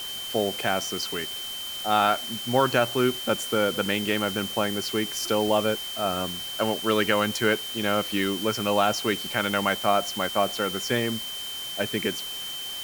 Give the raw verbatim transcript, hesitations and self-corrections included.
full cast this week. Uh, more Deathloop. That's the, the main game I've been playing this week. Still love it. Um, I won't really go into it. You know, if you listen to last week, you kind of know my thoughts. My thoughts are the same. I think it's